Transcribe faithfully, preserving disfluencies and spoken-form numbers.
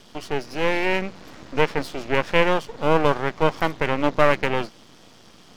Lleguen, dejen sus viajeros o los recojan, pero no para que los